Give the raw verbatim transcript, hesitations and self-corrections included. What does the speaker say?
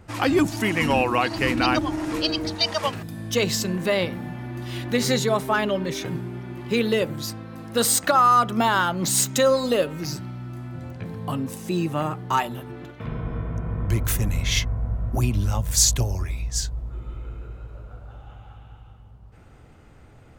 Are you feeling all right, K nine? Inexplicable. Inexplicable. Jason Vane, this is your final mission. He lives. The scarred man still lives on Fever Island. Big Finish. We love stories.